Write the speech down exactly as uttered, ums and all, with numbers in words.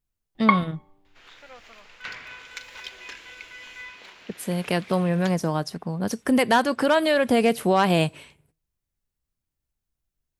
응, 들어, 들어. 그치. 이게 너무 유명해져가지고. 나도, 근데 나도 그런 류를 되게 좋아해.